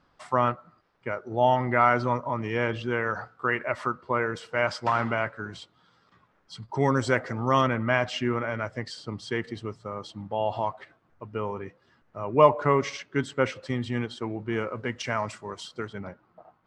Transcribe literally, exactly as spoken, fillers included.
front. Got long guys on, on the edge there, great effort players, fast linebackers, some corners that can run and match you, and, and I think some safeties with uh, some ball hawk ability. Uh, well coached, good special teams unit, so will be a, a big challenge for us Thursday night.